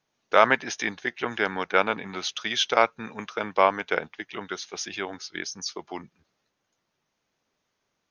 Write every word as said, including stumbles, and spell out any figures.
Damit ist die Entwicklung der modernen Industriestaaten untrennbar mit der Entwicklung des Versicherungswesens verbunden.